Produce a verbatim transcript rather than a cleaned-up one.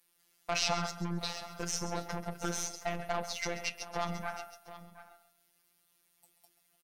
Enchantment, the sword of the fist and outstretched tongue.